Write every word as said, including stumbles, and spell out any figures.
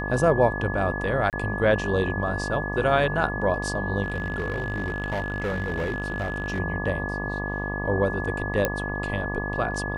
As I walked about there, I congratulated myself that I had not brought some Lincoln girl who would talk during the waits about the junior dances, or whether the cadets would camp at Plattsmouth.